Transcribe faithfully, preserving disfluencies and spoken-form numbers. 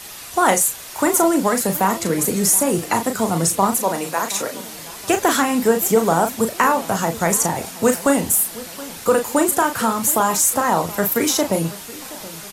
Plus, Quince only works with factories that use safe, ethical, and responsible manufacturing. Get the high-end goods you'll love without the high price tag with Quince. Go to quince dot com slash style for free shipping